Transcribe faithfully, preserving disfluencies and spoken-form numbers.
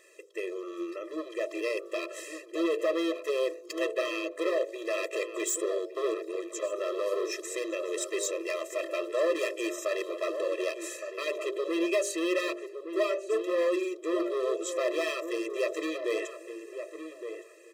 una lunga diretta direttamente da Grovila, che è questo borgo in zona Loro Ciuffella dove spesso andiamo a fare baldoria e faremo baldoria anche domenica sera, quando poi dopo svariate diatribe